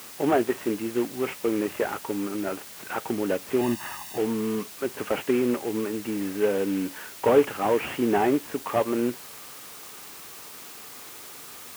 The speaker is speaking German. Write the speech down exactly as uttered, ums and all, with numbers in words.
um ein bisschen diese ursprüngliche Akkumulation um zu verstehen, um in diesen Goldrausch hineinzukommen.